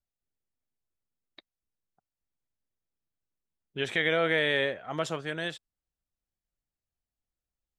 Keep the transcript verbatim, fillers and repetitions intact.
Yo es que creo que ambas opciones